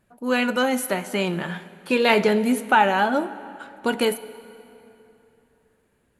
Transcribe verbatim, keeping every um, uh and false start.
Acuerdo de esta escena, que le hayan disparado, porque es